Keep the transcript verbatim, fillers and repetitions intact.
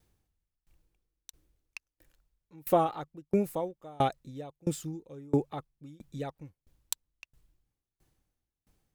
Nfa akpikun fawuka iyakun su oyo akpi iyakun.